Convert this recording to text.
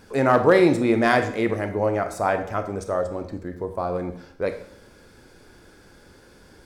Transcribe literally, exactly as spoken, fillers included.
In our brains, we imagine Abraham going outside and counting the stars, one, two, three, four, five, and like,